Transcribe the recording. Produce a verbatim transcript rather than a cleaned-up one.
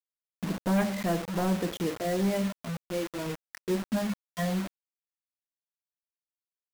The park has barbecue areas and playground equipment and